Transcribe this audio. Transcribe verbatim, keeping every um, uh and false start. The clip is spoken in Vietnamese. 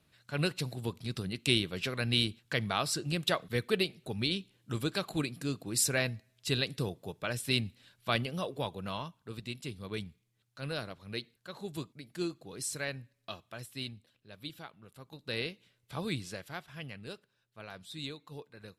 Các nước trong khu vực như Thổ Nhĩ Kỳ và Jordani cảnh báo sự nghiêm trọng về quyết định của Mỹ đối với các khu định cư của Israel trên lãnh thổ của Palestine và những hậu quả của nó đối với tiến trình hòa bình. Các nước Ả Rập khẳng định các khu vực định cư của Israel ở Palestine là vi phạm luật pháp quốc tế, phá hủy giải pháp hai nhà nước và làm suy yếu cơ hội đạt được